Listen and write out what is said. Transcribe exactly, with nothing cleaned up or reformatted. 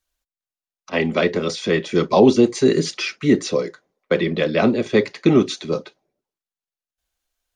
Ein weiteres Feld für Bausätze ist Spielzeug, bei dem der Lerneffekt genutzt wird.